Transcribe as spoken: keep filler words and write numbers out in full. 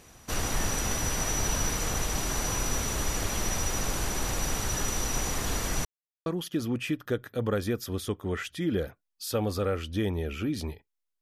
По-русски звучит как образец высокого штиля, самозарождения жизни,